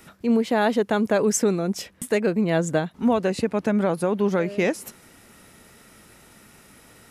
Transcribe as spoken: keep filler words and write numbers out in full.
i musiała się tamta usunąć z tego gniazda. Młode się potem rodzą, dużo ich jest?